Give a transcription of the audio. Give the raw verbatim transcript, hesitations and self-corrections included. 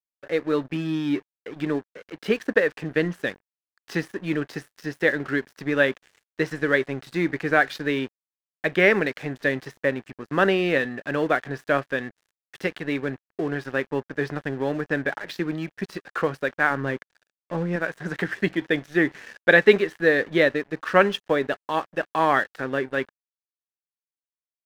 it will be, you know, it takes a bit of convincing to, you know, to, to certain groups to be like, this is the right thing to do, because actually, again, when it comes down to spending people's money and, and all that kind of stuff, and particularly when owners are like, well, but there's nothing wrong with them, but actually when you put it across like that, I'm like, oh yeah, that sounds like a really good thing to do. But I think it's the, yeah, the, the crunch point, the art, the art, I like, like,